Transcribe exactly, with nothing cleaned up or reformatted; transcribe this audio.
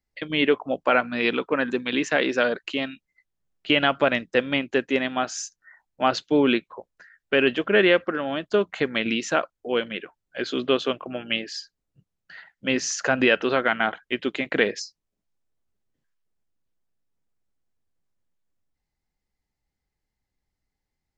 que miro como para medirlo con el de Melissa y saber quién, quién aparentemente tiene más, más público. Pero yo creería por el momento que Melissa o Emiro. Esos dos son como mis, mis candidatos a ganar. ¿Y tú quién crees?